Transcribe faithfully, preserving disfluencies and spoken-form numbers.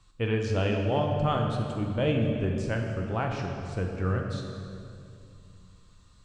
"It is a long time since we bathed in Sanford Lasher," said Durrance.